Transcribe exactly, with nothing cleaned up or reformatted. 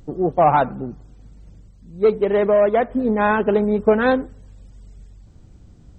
او خواهد بود. یک روایتی نقل می‌کنند